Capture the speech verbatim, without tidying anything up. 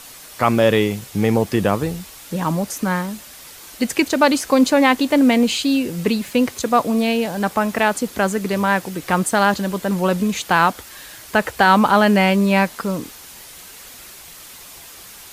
kamery mimo ty davy? Já moc ne. Vždycky třeba, když skončil nějaký ten menší briefing, třeba u něj na Pankráci v Praze, kde má jakoby kancelář nebo ten volební štáb, tak tam, ale ne nějak